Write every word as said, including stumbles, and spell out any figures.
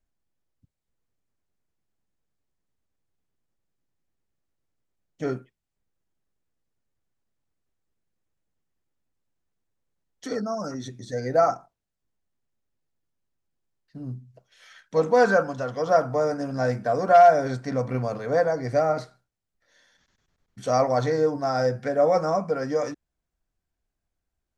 就sí, ¿no? Y, se- y seguirá. Mm. Pues puede ser muchas cosas. Puede venir una dictadura, estilo Primo de Rivera, quizás. O sea, algo así, una. Pero bueno, pero yo.